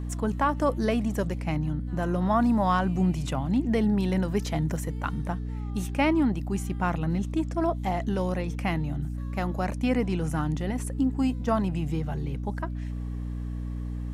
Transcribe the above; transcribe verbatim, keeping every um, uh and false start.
Ascoltato Ladies of the Canyon, dall'omonimo album di Joni del millenovecentosettanta. Il canyon di cui si parla nel titolo è Laurel Canyon, che è un quartiere di Los Angeles in cui Joni viveva all'epoca